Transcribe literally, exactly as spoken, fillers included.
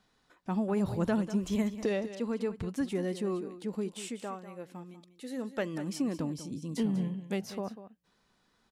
然后我也活到了今天，对，就会就不自觉的就就会去到那个方面，就是一种本能性的东西已经成为、嗯、没错。